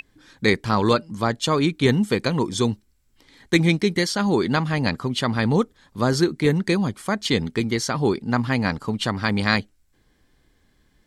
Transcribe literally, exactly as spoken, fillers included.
để thảo luận và cho ý kiến về các nội dung tình hình kinh tế xã hội năm hai nghìn không trăm hai mươi mốt và dự kiến kế hoạch phát triển kinh tế xã hội năm hai nghìn không trăm hai mươi hai.